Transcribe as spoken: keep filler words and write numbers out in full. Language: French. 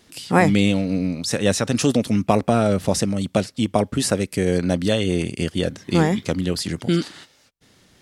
Ouais. Mais il y a certaines choses dont on ne parle pas forcément. Il parle, il parle plus avec euh, Nabia et, et Riyad. Et ouais. Camilla aussi, je pense. Mm.